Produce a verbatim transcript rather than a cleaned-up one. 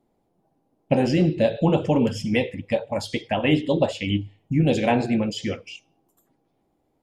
Presenta una forma simètrica respecte a l'eix del vaixell i unes grans dimensions.